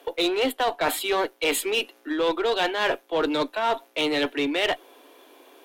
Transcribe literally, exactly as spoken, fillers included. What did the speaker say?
En esta ocasión, Smith logró ganar por nocaut en el primer